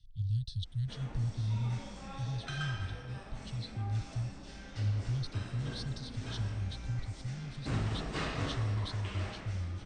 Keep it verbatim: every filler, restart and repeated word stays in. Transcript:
The light has gradually broken away, he has remembered what pictures he left them, and in a burst of grave satisfaction he has caught a flower of his nose and shown himself much relieved.